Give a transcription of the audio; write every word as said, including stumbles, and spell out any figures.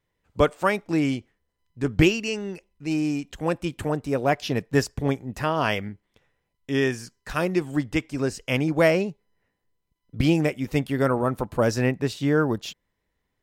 But frankly, debating the twenty twenty election at this point in time is kind of ridiculous anyway, being that you think you're going to run for president this year, which